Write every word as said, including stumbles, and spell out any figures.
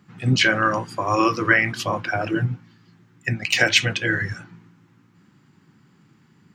in general, follow the rainfall pattern in the catchment area.